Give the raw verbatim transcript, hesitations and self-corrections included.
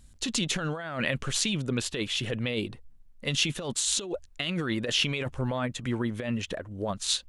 Tutti turned round and perceived the mistake she had made, and she felt so angry that she made up her mind to be revenged at once.